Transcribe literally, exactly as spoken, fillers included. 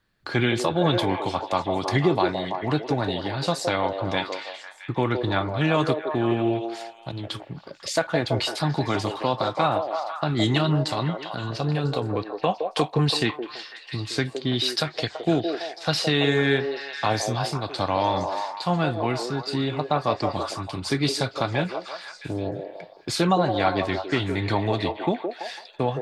글을 써보면 좋을 것 같다고 되게 많이 오랫동안 얘기하셨어요. 근데 그거를 그냥 흘려듣고 아니면 조금 시작하기가 좀 귀찮고 그래서 그러다가 한 이 년 전, 한 삼 년 전부터 조금씩 좀 쓰기 시작했고 사실 말씀하신 것처럼 처음엔 뭘 쓰지 하다가도 막상 좀 쓰기 시작하면 뭐 쓸만한 이야기들 꽤 있는 경우도 있고 또